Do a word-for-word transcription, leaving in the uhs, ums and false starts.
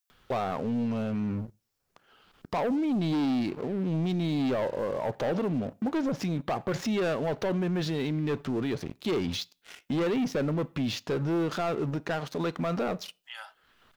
lá um, pá, um mini, um mini autódromo, uma coisa assim, pá, parecia um autódromo mesmo em miniatura, e eu assim, que é isto? E era isso, era numa pista de, de carros telecomandados. Yeah.